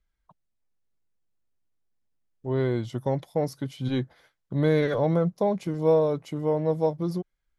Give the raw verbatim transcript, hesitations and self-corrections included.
Oui, je comprends ce que tu dis. Mais en même temps, tu vas, tu vas en avoir besoin.